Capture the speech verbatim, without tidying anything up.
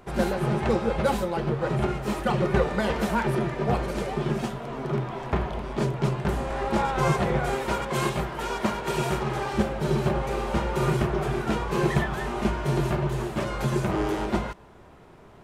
That lesson still look nothing like the rest. Copperfield, man, high school, watch it.